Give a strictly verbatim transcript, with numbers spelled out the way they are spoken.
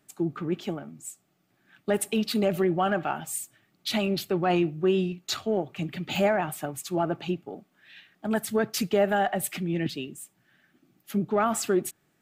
school curriculums. Let's each and every one of us change the way we talk and compare ourselves to other people. And let's work together as communities, from grassroots